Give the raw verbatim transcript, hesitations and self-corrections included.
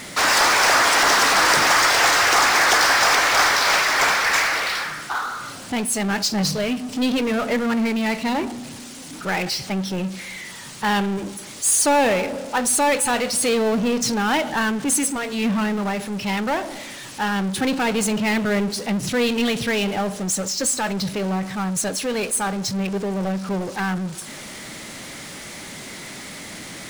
Thanks so much, Natalie. Can you hear me? Everyone hear me okay? Great, thank you. Um, so, I'm so excited to see you all here tonight. Um, this is my new home away from Canberra. Um, twenty-five years in Canberra and, and three, nearly three in Eltham, so it's just starting to feel like home. So it's really exciting to meet with all the local um,